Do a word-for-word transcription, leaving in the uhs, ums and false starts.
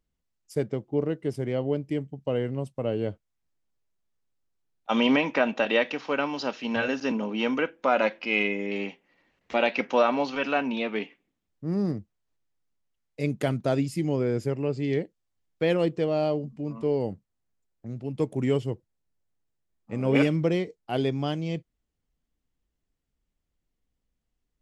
se te ocurre que sería buen tiempo para irnos para allá? A mí me encantaría que fuéramos a finales de noviembre para que, para que podamos ver la nieve. Mm, encantadísimo de decirlo así, ¿eh? Pero ahí te va un punto, un punto curioso. En noviembre, Alemania y